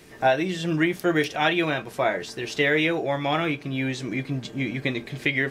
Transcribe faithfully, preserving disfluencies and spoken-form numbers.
Uh, these are some refurbished audio amplifiers. They're stereo or mono. You can use you can you, you can configure